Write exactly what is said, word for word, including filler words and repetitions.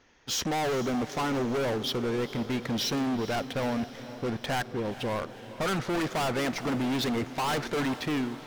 smaller than the final weld so that it can be consumed without telling where the tack welds are. one hundred forty-five amps, we're going to be using a five thirty-two